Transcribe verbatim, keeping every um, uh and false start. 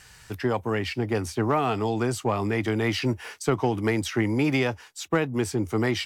military operation against Iran. All this while NATO nation, so-called mainstream media, spread misinformation